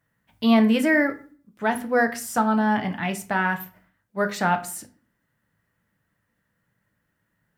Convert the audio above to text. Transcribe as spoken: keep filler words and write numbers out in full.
And these are breathwork, sauna, and ice bath workshops